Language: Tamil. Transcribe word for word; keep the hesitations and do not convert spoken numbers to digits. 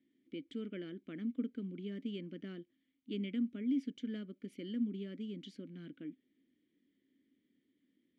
பெற்றோர்களால் பணம் கொடுக்க முடியாது என்பதால் என்னிடம் பள்ளி சுற்றுலாவுக்கு செல்ல முடியாது என்று சொன்னார்கள்.